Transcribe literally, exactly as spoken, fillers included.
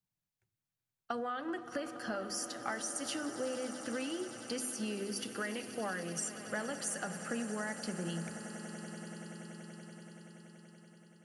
Along the cliff coast are situated three disused granite quarries, relics of pre-war activity.